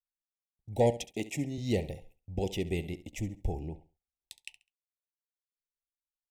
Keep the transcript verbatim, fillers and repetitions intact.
Got e chuny yiende, boche bende e chuny polo.